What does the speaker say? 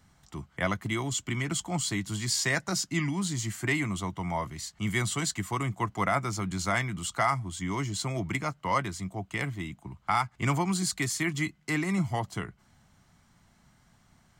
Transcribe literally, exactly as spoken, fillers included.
Ela criou os primeiros conceitos de setas e luzes de freio nos automóveis, invenções que foram incorporadas ao design dos carros e hoje são obrigatórias em qualquer veículo. Ah, e não vamos esquecer de Elaine Hotter,